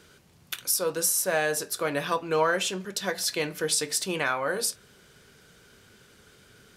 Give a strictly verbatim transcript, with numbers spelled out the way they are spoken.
So this says it's going to help nourish and protect skin for sixteen hours.